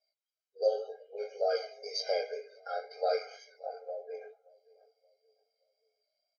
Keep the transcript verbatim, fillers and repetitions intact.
love with life is heaven, and life and loving.